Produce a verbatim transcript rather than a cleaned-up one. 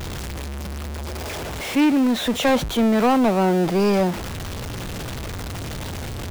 фильмы с участием Миронова Андрея.